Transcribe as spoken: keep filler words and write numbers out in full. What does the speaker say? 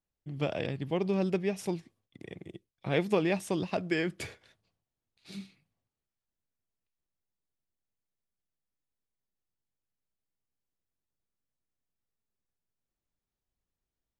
بقى يعني برضه هل ده بيحصل؟ يعني هيفضل يحصل لحد امتى؟